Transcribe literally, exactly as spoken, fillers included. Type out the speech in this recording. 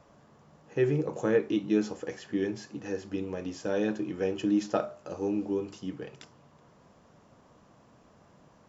having acquired eight years of experience it has been my desire to eventually start a homegrown tea brand